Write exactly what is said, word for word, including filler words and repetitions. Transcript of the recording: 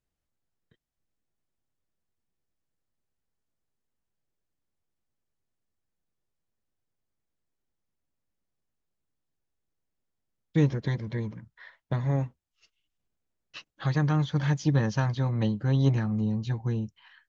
对的，对的，对的。然后好像当初他基本上就每隔一两年就会